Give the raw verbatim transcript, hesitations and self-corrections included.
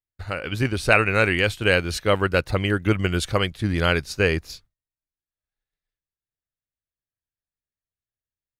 it was either Saturday night or yesterday, I discovered that Tamir Goodman is coming to the United States.